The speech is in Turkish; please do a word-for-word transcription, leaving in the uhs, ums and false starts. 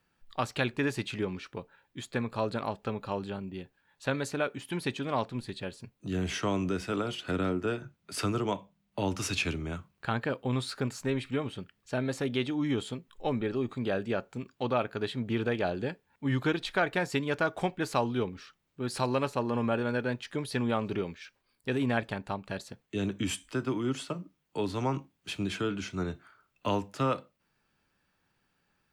Askerlikte de seçiliyormuş bu. Üste mi kalacaksın, altta mı kalacaksın diye. Sen mesela üstü mü seçiyordun, altı mı seçersin? Yani şu an deseler herhalde sanırım altı seçerim ya. Kanka onun sıkıntısı neymiş biliyor musun? Sen mesela gece uyuyorsun. on birde uykun geldi, yattın. O da arkadaşın birde geldi. O yukarı çıkarken senin yatağı komple sallıyormuş. Böyle sallana sallana o merdivenlerden çıkıyormuş, seni uyandırıyormuş. Ya da inerken tam tersi. Yani üstte de uyursan o zaman şimdi şöyle düşün, hani altta